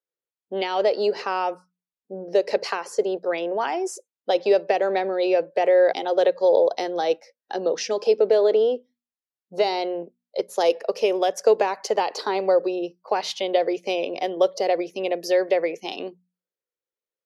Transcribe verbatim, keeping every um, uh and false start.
now that you have the capacity brain-wise, like you have better memory, you have better analytical and like emotional capability, then it's like, okay, let's go back to that time where we questioned everything and looked at everything and observed everything.